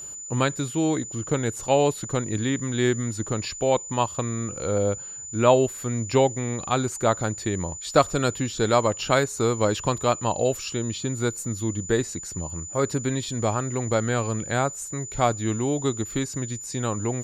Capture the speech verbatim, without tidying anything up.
und meinte so, sie können jetzt raus, sie können ihr Leben leben, sie können Sport machen, äh, laufen, joggen, alles gar kein Thema. Ich dachte natürlich, der labert Scheiße, weil ich konnte gerade mal aufstehen, mich hinsetzen, so die Basics machen. Heute bin ich in Behandlung bei mehreren Ärzten, Kardiologe, Gefäßmediziner und Lungen